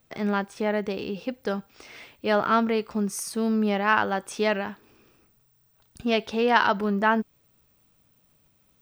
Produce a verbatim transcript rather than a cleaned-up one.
en la tierra de Egipto, y el hambre consumirá la tierra, y aquella abundancia